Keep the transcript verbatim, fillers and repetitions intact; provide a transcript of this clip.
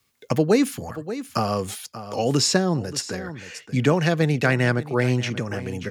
of a waveform, of, a waveform, of, of all the sound, all that's, the sound there. that's there. You don't have any dynamic range. You don't have any